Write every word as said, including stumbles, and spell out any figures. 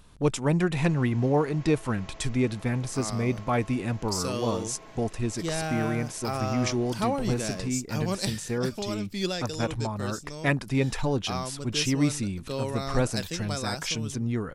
What rendered Henry more indifferent to the advances um, made by the Emperor so, was both his experience yeah, of the um, usual duplicity and want, insincerity like of that monarch personal. and the intelligence um, which he received of the present transactions in Europe.